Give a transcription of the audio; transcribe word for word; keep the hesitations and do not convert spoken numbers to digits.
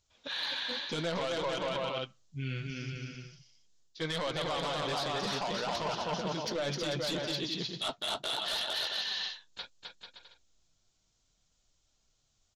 就那会儿，那会儿，嗯嗯，就那会儿他爸妈的心情好，然后就突然进去。